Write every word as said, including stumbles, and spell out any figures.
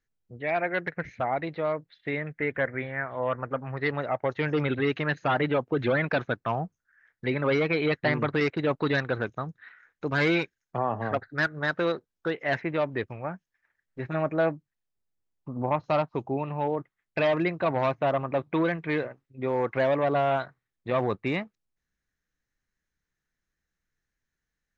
यार अगर देखो सारी जॉब सेम पे कर रही हैं और मतलब मुझे अपॉर्चुनिटी मिल रही है कि मैं सारी जॉब को ज्वाइन कर सकता हूँ, लेकिन वही है कि एक टाइम पर हम्म। तो एक ही जॉब को ज्वाइन कर सकता हूँ। तो भाई हाँ हाँ। सब मैं मैं तो कोई ऐसी जॉब देखूंगा जिसमें मतलब बहुत सारा सुकून हो, ट्रैवलिंग का बहुत सारा मतलब टूर एंड जो ट्रैवल वाला जॉब होती है।